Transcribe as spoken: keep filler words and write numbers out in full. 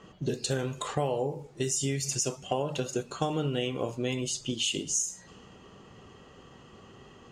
The term "crawl" is used as a part of the common name of many species.